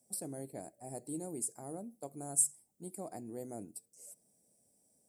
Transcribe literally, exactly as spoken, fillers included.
North America, I had dinner with Aaron, Douglas, Nico and Raymond.